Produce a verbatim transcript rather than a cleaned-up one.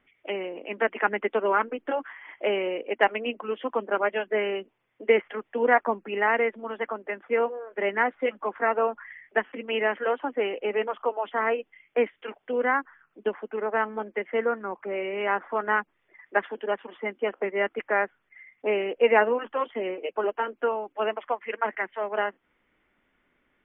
eh, en prácticamente todo ámbito, eh, e tamén incluso con traballos de, de estructura, con pilares, muros de contención, drenaxe, encofrado das primeiras losas, e, e vemos como xa hai estructura do futuro Gran Montecelo no que é a zona das futuras urxencias pediátricas eh, e de adultos, e, e polo tanto podemos confirmar que as obras